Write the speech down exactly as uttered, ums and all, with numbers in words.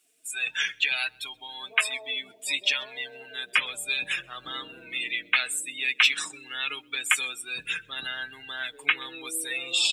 که حتی با آنتی بیوتیک هم میمونه تازه. هممون میریم بستی یکی خونه رو بسازه. من هنو محکومم واسه این